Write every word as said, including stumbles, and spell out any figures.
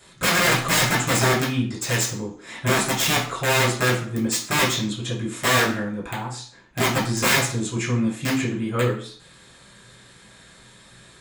Carnal conduct was indeed detestable, and was the chief cause both of the misfortunes which had befallen her in the past, and of the disasters which were in the future to be hers.